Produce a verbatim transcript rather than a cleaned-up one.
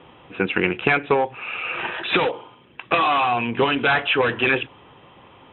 since we're going to cancel. So um, going back to our Guinness